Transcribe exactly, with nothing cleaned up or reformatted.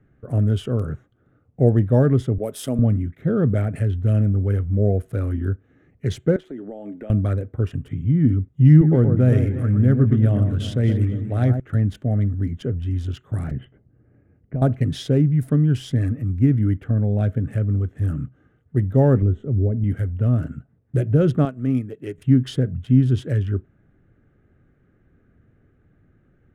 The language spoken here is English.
on this earth, or regardless of what someone you care about has done in the way of moral failure, especially wrong done by that person to you, you, you or, or they, they are never beyond the saving, life-transforming reach of Jesus Christ. God can save you from your sin and give you eternal life in heaven with him, regardless of what you have done. That does not mean that if you accept Jesus as your